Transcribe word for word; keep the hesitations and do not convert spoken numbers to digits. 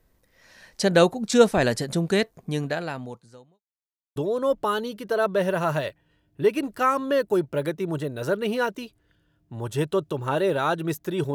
trận đấu cũng chưa phải là trận chung kết nhưng đã là một dấu mốc. दोनों पानी की तरह बह रहा है, लेकिन काम में कोई प्रगति मुझे नजर नहीं आती। मुझे तो तुम्हारे राजमिस्त्री